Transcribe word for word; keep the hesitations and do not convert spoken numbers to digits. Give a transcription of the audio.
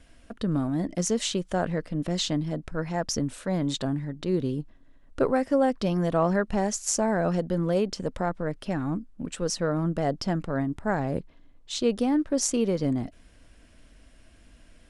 stopped a moment, as if she thought her confession had perhaps infringed on her duty, but recollecting that all her past sorrow had been laid to the proper account, which was her own bad temper and pride, she again proceeded in it.